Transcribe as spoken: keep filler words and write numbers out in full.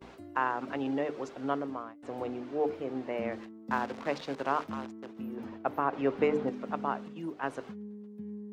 um, and you know it was anonymized. And when you walk in there, uh, the questions that are asked of you about your business, but about you as a